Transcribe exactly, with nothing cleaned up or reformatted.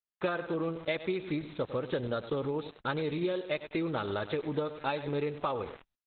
उपकार करून Appy Fizz सफरचंदाचो रोस आनी रियल ॲक्टिव नाल्लाचें उदक आयज मेरेन पावय.